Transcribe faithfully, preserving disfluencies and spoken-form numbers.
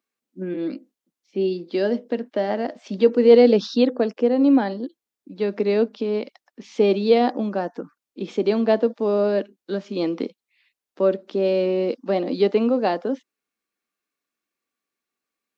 Mm, si yo despertara, si yo pudiera elegir cualquier animal, yo creo que sería un gato. Y sería un gato por lo siguiente, porque, bueno, yo tengo gatos.